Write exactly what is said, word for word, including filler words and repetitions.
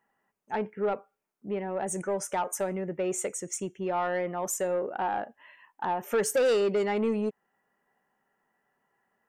I grew up, you know, as a Girl Scout, so I knew the basics of C P R and also uh, uh, first aid, and I knew you